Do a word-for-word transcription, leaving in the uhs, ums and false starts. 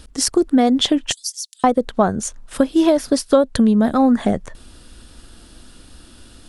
This good man shall choose his bride at once, for he hath restored to me my own head.